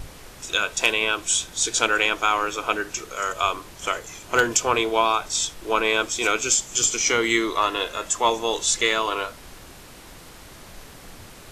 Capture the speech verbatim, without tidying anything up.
uh, ten amps, six hundred amp hours, one hundred or um, sorry, one hundred twenty watts, one amps. You know, just just to show you on a, a twelve volt scale and a